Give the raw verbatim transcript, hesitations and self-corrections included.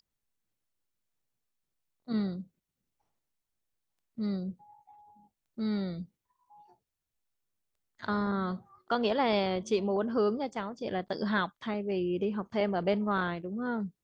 Ừm. Ừm. Ừm. Ờ, có nghĩa là chị muốn hướng cho cháu chị là tự học thay vì đi học thêm ở bên ngoài đúng không?